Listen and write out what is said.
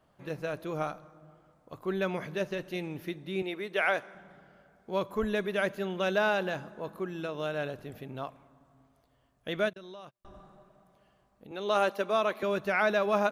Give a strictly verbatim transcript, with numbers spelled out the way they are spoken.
محدثاتها وكل محدثة في الدين بدعة وكل بدعة ضلالة وكل ضلالة في النار. عباد الله، إن الله تبارك وتعالى وهب